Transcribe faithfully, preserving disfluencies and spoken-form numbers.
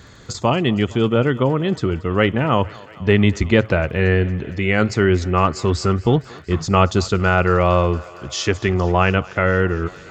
It's fine and you'll feel better going into it. But right now, they need to get that. And the answer is not so simple. It's not just a matter of shifting the lineup card or